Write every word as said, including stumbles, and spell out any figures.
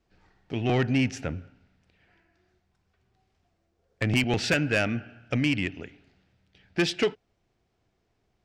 The Lord needs them, and he will send them immediately. This took